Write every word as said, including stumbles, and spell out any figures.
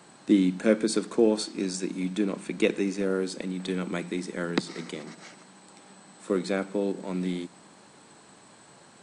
The purpose, of course, is that you do not forget these errors and you do not make these errors again. For example, on the